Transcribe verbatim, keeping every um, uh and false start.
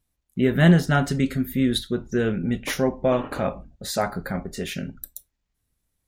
The event is not to be confused with the Mitropa Cup, a soccer competition.